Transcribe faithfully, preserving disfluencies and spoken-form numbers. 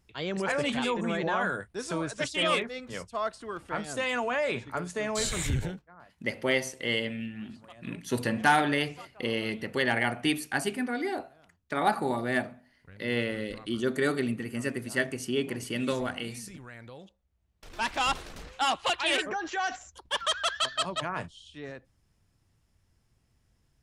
I am with I don't even know who right you now. Are. This so is this is Minx talks to her fans. I'm staying away. I'm staying away from people. Después, eh, sustentable, eh, te puede largar tips. Así que en realidad, trabajo va a haber. Eh, y yo creo que la inteligencia artificial que sigue creciendo es... Back off! Oh, fuck you! I heard gunshots! Oh, God. Shit.